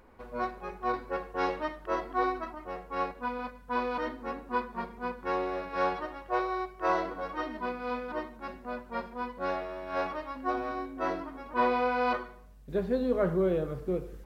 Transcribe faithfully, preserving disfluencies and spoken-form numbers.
J'essaie dur à jouer, hein, parce que